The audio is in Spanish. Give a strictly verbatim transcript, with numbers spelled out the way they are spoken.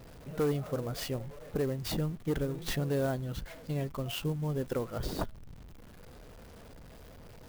de información, prevención y reducción de daños en el consumo de drogas.